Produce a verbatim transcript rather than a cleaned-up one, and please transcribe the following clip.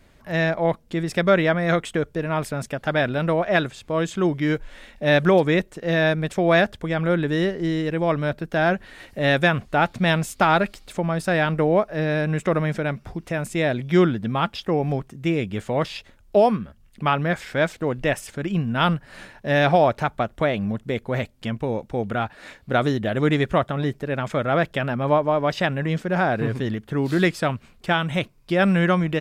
Eh, och vi ska börja med högst upp i den allsvenska tabellen då. Elfsborg slog ju eh, Blåvitt eh, med två ett på Gamla Ullevi i rivalmötet där. Eh, väntat men starkt får man ju säga ändå. Eh, nu står de inför en potentiell guldmatch då mot Degerfors. Om Malmö F F då dessförinnan eh, har tappat poäng mot B K Häcken på, på Bra, Bravida. Det var det vi pratade om lite redan förra veckan. Men vad, vad, vad känner du inför det här, mm. Filip? Tror du liksom, kan Häcken, nu är de ju